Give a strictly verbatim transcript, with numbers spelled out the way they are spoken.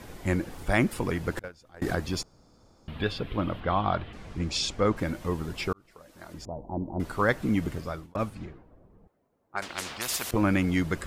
And thankfully, because I, I just, discipline of God being spoken over the church right now. He's like, I'm, I'm correcting you because I love you. I'm, I'm disciplining you because